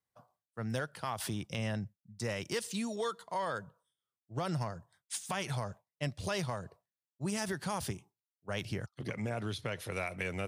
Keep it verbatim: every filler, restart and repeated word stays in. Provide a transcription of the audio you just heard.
from their coffee and day. If you work hard, run hard, fight hard, and play hard, we have your coffee right here. I've got mad respect for that, man. That